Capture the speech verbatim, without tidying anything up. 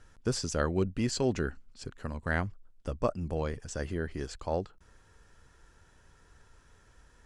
"This is our would-be soldier," said Colonel Graham. "The Button Boy, as I hear he is called."